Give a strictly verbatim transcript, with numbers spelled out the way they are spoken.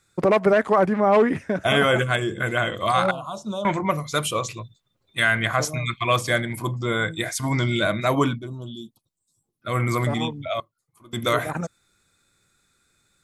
البطولات بتاعتكم قديمه قوي. ايوه دي حقيقة، دي حقيقة. اه. حاسس ان هي المفروض ما تحسبش اصلا. يعني حاسس ان اه. خلاص، يعني المفروض يحسبوه من ال... من اول البريمير ليج، من اول النظام الجديد آه. بقى المفروض يبداوا يبقى يحسبوا. احنا